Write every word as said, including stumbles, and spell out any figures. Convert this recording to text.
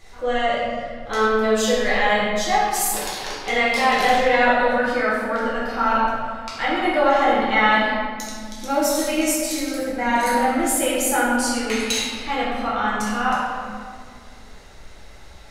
chocolate, um, no sugar added chips, and I've got it measured out over here, a fourth of a cup. I'm going to go ahead and add most of these to the batter, but I'm going to save some to kind of put on top.